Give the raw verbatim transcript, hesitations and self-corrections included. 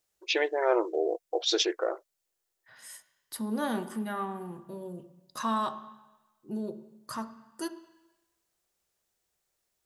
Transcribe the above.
취미생활은 뭐 없으실까요? 저는 그냥 어 가 뭐 가끔